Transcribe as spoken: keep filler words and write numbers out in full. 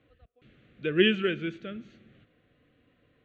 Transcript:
There is resistance.